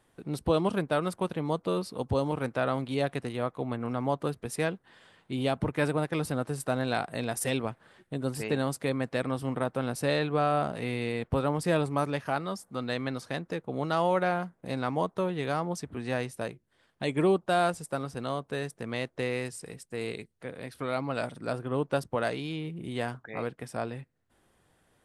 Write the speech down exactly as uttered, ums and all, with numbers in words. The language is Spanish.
Nos podemos rentar unas cuatrimotos o podemos rentar a un guía que te lleva como en una moto especial y ya porque haz de cuenta que los cenotes están en la, en la selva. Entonces Sí. tenemos que meternos un rato en la selva. Eh, podríamos ir a los más lejanos donde hay menos gente, como una hora en la moto, llegamos y pues ya ahí está. Ahí. Hay grutas, están los cenotes, te metes, este, que- exploramos las, las grutas por ahí y ya, Ok. a ver qué sale.